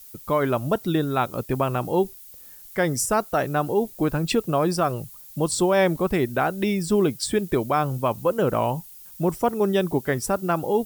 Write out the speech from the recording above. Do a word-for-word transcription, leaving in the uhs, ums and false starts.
coi là mất liên lạc ở tiểu bang Nam Úc. Cảnh sát tại Nam Úc cuối tháng trước nói rằng một số em có thể đã đi du lịch xuyên tiểu bang và vẫn ở đó. Một phát ngôn nhân của cảnh sát Nam Úc